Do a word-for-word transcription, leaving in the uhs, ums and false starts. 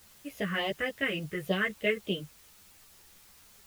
की सहायता का इंतजार करती।